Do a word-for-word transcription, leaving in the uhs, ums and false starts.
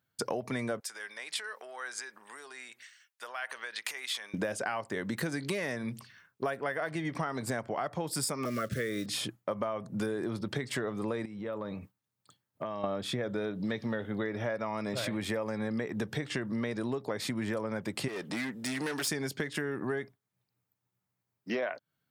opening up to their nature, or is it really the lack of education that's out there? Because again, like like I'll give you a prime example. I posted something on my page about the it was the picture of the lady yelling. Uh, she had the Make America Great hat on, and right. she was yelling, and made, the picture made it look like she was yelling at the kid. Do you do you remember seeing this picture, Rick? Yeah.